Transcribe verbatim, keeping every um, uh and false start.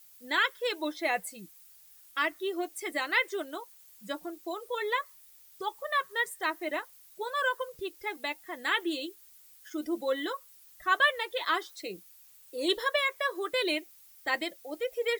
না খেয়ে বসে আছি। আর কি হচ্ছে জানার জন্য যখন ফোন করলাম তখন আপনার স্টাফেরা কোনো রকম ঠিকঠাক ব্যাখ্যা না দিয়েই শুধু বলল খাবার নাকি আসছে। এইভাবে একটা হোটেলের তাদের অতিথিদের